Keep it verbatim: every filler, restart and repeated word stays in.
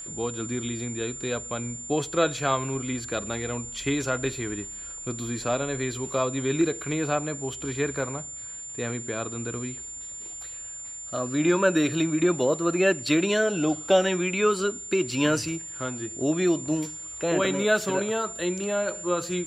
बहुत जल्दी रिलीजिंग दी आई तो आपां पोस्टर अज शाम नूं रिलीज़ कर देंगे अराउंड छे साढ़े छे बजे। तो तुसीं सारिआं ने फेसबुक आपदी वेली रखनी है, सारिआं ने पोस्टर शेयर करना तो एवें प्यार दिंदे रहो जी। हाँ वीडियो मैं देख ली, वीडियो बहुत वधिया, ਜਿਹੜੀਆਂ ਲੋਕਾਂ ਨੇ ਵੀਡੀਓਜ਼ ਭੇਜੀਆਂ ਸੀ ਹਾਂਜੀ ਉਹ ਵੀ ਉਦੋਂ ਉਹ ਇੰਨੀਆਂ ਸੋਹਣੀਆਂ ਇੰਨੀਆਂ ਅਸੀਂ